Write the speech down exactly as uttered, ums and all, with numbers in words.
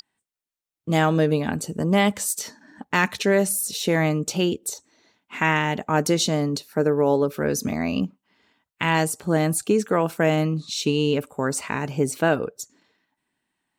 Now moving on to the next actress, Sharon Tate had auditioned for the role of Rosemary. As Polanski's girlfriend, she, of course, had his vote.